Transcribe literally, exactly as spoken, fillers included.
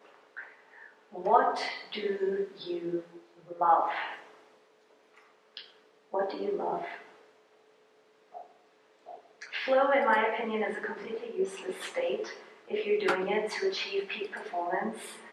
What do you love? What do you love? Flow, in my opinion, is a completely useless state if you're doing it to achieve peak performance